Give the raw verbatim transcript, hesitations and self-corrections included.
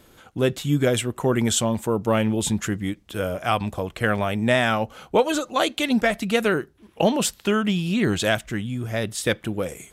led to you guys recording a song for a Brian Wilson tribute uh, album called Caroline Now. What was it like getting back together almost thirty years after you had stepped away?